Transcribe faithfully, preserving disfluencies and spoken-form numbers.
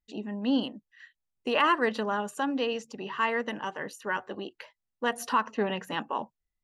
even mean? The average allows some days to be higher than others throughout the week. Let's talk through an example.